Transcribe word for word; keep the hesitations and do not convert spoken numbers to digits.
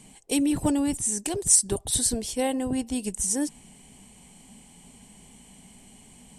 Imi kunwi tezgam tesduqqusem kra n wid igeddzen.